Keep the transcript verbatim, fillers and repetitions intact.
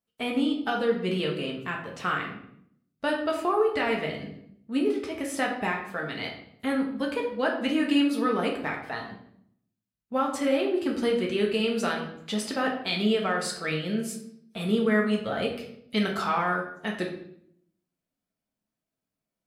any other video game at the time. But before we dive in, we need to take a step back for a minute and look at what video games were like back then. While today we can play video games on just about any of our screens, anywhere we'd like, in the car, at the